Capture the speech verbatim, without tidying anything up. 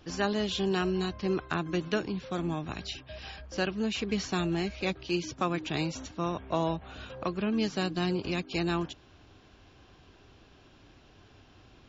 Zależy nam na tym, aby doinformować zarówno siebie samych, jak i społeczeństwo o ogromie zadań, jakie nauczyciele